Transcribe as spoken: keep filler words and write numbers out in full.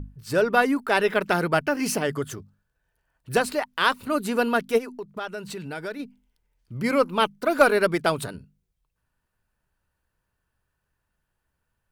जलवायु कार्यकर्ताहरूबाट रिसाएको छु जसले आफ्नो जीवनमा केही उत्पादनशील नगरी विरोध मात्र गरेर बिताउँछन्।